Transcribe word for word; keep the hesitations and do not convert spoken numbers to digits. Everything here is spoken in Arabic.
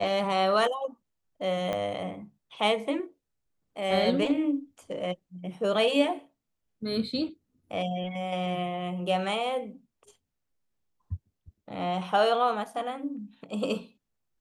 آه ولد آه حازم، آه حلو. بنت آه حورية، ماشي. آه جماد آه حيرة مثلا.